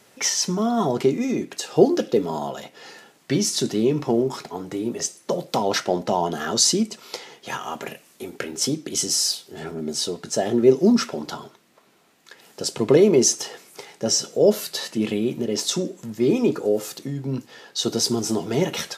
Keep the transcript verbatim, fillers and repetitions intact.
x-mal geübt, hunderte Male, bis zu dem Punkt, an dem es total spontan aussieht. Ja, aber im Prinzip ist es, wenn man es so bezeichnen will, unspontan. Das Problem ist, dass oft die Redner es zu wenig oft üben, sodass man es noch merkt.